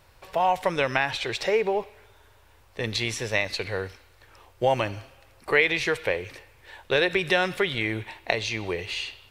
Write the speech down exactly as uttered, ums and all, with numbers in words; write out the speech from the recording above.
fall from their master's table?" Then Jesus answered her, "Woman, great is your faith. Let it be done for you as you wish."